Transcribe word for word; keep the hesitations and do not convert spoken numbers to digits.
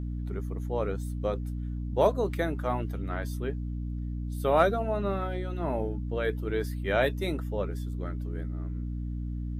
three for forest, but Bogle can counter nicely, so I don't wanna, you know, play too risky. I think forest is going to win. Um,